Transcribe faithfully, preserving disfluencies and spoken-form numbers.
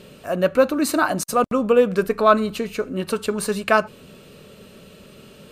nepletuli se na Enceladu byly detekovány něco, čo, něco, čemu se říká